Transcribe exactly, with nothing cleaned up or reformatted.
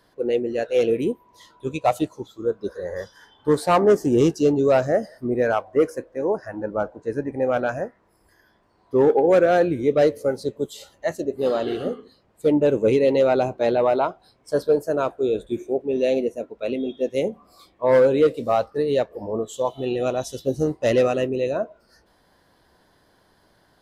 को नए मिल जाते हैं एलईडी, जो कि काफ़ी खूबसूरत दिख रहे हैं। तो सामने से यही चेंज हुआ है। मिरर आप देख सकते हो, हैंडल बार कुछ ऐसे दिखने वाला है। तो ओवरऑल ये बाइक फ्रंट से कुछ ऐसे दिखने वाली है। फेंडर वही रहने वाला है पहला वाला। सस्पेंशन आपको एस डी फोक मिल जाएंगे जैसे आपको पहले मिलते थे। और रियर की बात करें, ये आपको मोनोशॉक मिलने वाला, सस्पेंशन पहले वाला ही मिलेगा।